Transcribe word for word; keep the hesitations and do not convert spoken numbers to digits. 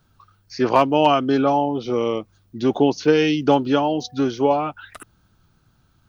C'est vraiment un mélange euh, de conseils, d'ambiance, de joie